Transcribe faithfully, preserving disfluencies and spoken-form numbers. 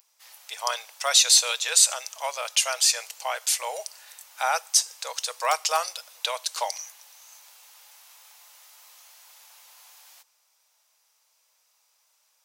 behind pressure surges and other transient pipe flow at d r bratland dot com.